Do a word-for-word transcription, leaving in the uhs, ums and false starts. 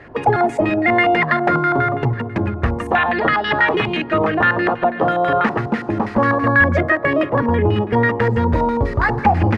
Sama jika kai kamar riga ka zamo